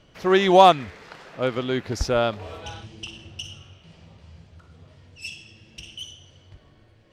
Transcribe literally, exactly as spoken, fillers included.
three one over Lucas Serm.